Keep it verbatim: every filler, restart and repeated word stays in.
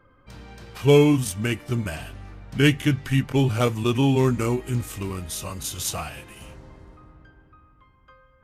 Clothes make the man. Naked people have little or no influence on society.